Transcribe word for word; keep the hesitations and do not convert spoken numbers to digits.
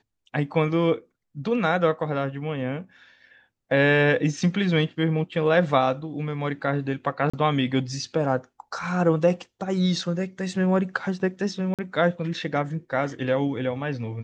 Aí quando do nada eu acordava de manhã, é, e simplesmente meu irmão tinha levado o memory card dele pra casa do amigo. Eu desesperado. Cara, onde é que tá isso? Onde é que tá esse memory card? Onde é que tá esse memory card? Quando ele chegava em casa, ele é o, ele é o mais novo, né?